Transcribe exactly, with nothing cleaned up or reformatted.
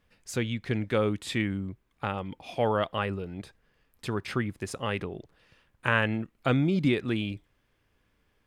So you can go to um, Horror Island to retrieve this idol. And immediately